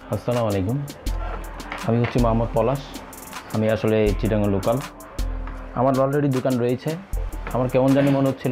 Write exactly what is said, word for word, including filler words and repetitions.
আসসালামু আলাইকুম, আমি হচ্ছি মোহাম্মদ পলাশ। আমি আসলে চিটাগাং লোকাল। আমার অলরেডি দোকান রয়েছে। আমার কেমন জানি মনে হচ্ছিল